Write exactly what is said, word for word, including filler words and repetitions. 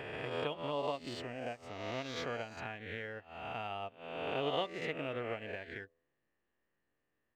I don't know about these running backs. I'm running short on time here. Uh, I would love to take another running back here.